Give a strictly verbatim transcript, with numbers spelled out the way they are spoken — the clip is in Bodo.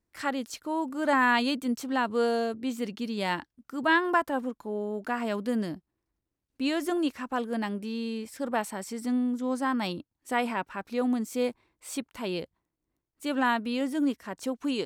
खारिथिखौ गोरायै दिन्थिब्लाबो, बिजिरगिरिया गोबां बाथ्राफोरखौ गाहायाव दोनो। बेयो जोंनि खाफालगोनां दि सोरबा सासेजों ज' जानाय जायहा फाफ्लियाव मोनसे चिप थायो, जेब्ला बेयो जोंनि खाथियाव फैयो।